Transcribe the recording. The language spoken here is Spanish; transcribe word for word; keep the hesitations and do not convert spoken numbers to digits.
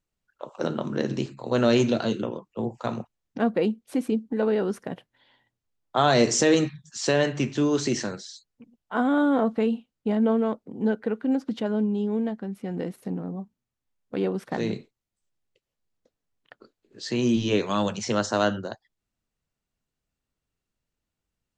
no fue el nombre del disco. Bueno, ahí lo, ahí lo, lo buscamos. Ok, sí, sí, lo voy a buscar. Ah, eh, setenta y dos Seasons. Ah, ok. Ya no, no, no, creo que no he escuchado ni una canción de este nuevo. Voy a buscarlo. Sí, sí, eh, wow, buenísima esa banda.